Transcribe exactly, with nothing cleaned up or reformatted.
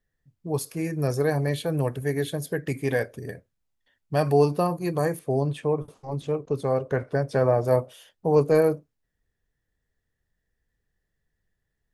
उसकी नजरें हमेशा नोटिफिकेशंस पे टिकी रहती है। मैं बोलता हूँ कि भाई फोन छोड़, फोन छोड़, कुछ और करते हैं, चल आ जा। वो बोलता है